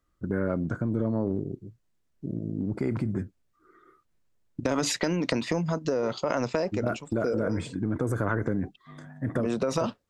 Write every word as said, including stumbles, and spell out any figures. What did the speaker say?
ده ده كان دراما و... وكئيب جدا. ده بس كان كان فيهم حد خ... انا فاكر انا لا شفت. لا لا، مش مش قصدك على حاجه تانية. انت مش ده صح؟